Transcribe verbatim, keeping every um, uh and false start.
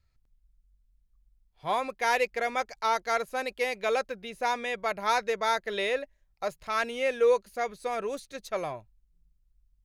हम कार्यक्रमक आकर्षणकेँ गलत दिशामे बढ़ा देबाक लेल स्थानीय लोकसभसँ रुष्ट छलहुँ।